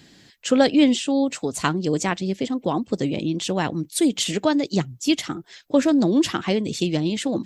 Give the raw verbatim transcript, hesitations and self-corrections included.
除了运输、储藏、油价这些非常广谱的原因之外，我们最直观的养鸡场或者说农场还有哪些原因是我们